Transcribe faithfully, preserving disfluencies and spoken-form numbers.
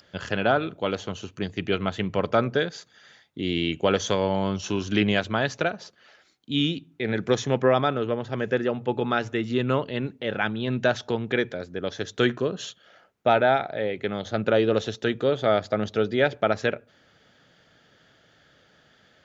en general, cuáles son sus principios más importantes y cuáles son sus líneas maestras. Y en el próximo programa nos vamos a meter ya un poco más de lleno en herramientas concretas de los estoicos para eh, que nos han traído los estoicos hasta nuestros días para ser